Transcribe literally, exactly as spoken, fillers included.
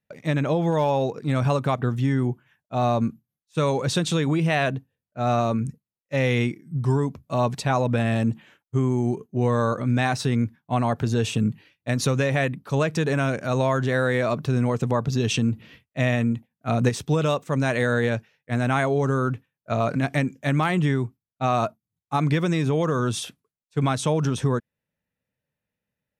in an overall, you know, helicopter view, um, so essentially we had um, a group of Taliban who were amassing on our position. And so they had collected in a, a large area up to the north of our position, and uh, they split up from that area. And then I ordered, uh, and, and, and mind you, uh, I'm giving these orders to my soldiers who are